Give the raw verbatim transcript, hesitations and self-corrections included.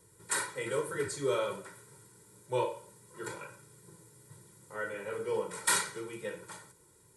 Hey, don't forget to, um, well, you're fine. All right, man, have a good one. Good weekend.